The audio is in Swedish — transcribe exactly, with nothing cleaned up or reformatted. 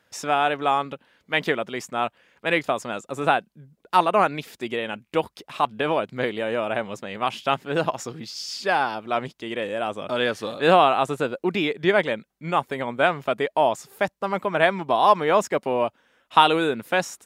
svär ibland, men kul att du lyssnar. Men i vilket fall som helst, alltså så här, alla de här nifty-grejerna dock hade varit möjliga att göra hemma hos mig i Marstrand, för vi har så jävla mycket grejer alltså. Ja, det är så. Vi har alltså typ, och det, det är verkligen nothing on them, för att det är asfett när man kommer hem och bara, ja ah, men jag ska på Halloweenfest.